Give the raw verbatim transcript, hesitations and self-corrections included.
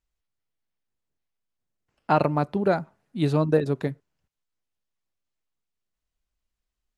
Armatura. ¿Y eso dónde es o qué?